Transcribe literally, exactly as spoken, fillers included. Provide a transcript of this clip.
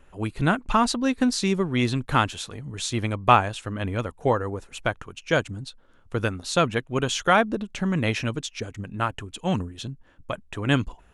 We cannot possibly conceive a reason consciously receiving a bias from any other quarter with respect to its judgments, for then the subject would ascribe the determination of its judgment not to its own reason, but to an impulse.